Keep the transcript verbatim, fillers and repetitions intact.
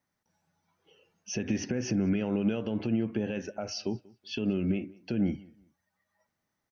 Cette espèce est nommée en l'honneur d'Antonio Pérez Asso, surnommé Tony.